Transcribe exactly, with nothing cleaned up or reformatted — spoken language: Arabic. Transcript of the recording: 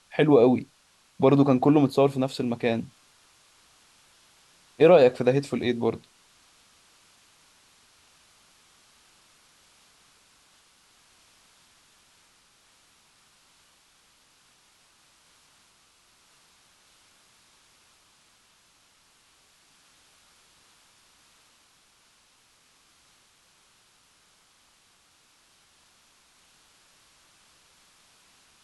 حلو قوي. برضه كان كله متصور في نفس المكان. ايه رأيك في ذا هيتفول ايت برضه؟